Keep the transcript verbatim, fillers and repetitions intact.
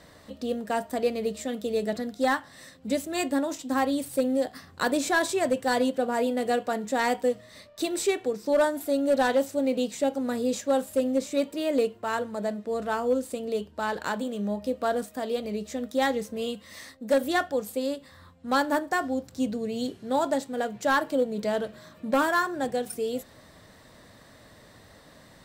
team का स्थलीय निरीक्षण के लिए गठन किया, जिसमें धनुषधारी सिंह अधिशासी अधिकारी प्रभारी नगर पंचायत खिमशेपुर, सोरन सिंह राजस्व निरीक्षक महेश्वर सिंह, क्षेत्रीय लेखपाल मदनपुर राहुल सिंह लेखपाल आदि ने मौके पर स्थलीय निरीक्षण किया, जिसमें गजियापुर से मानधंता बूथ की दूरी नौ दशमलव चार किलोमीटर, बहराम नगर से